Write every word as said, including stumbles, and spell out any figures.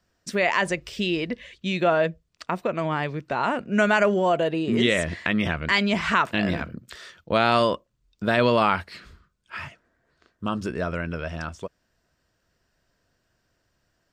where as a kid you go, I've gotten away with that no matter what it is. Yeah, and you haven't. And you haven't. And you haven't. Well, they were like, hey, Mum's at the other end of the house.